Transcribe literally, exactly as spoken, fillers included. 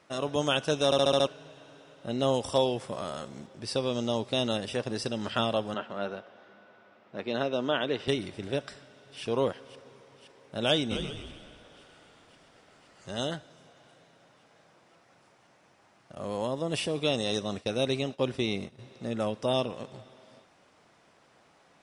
ربما اعتذر أنه خوف بسبب أنه كان شيخ الإسلام محارب ونحو هذا، لكن هذا ما عليه شيء في الفقه الشروح العيني. ها وأظن الشوكاني أيضا كذلك ينقل في نيل الأوطار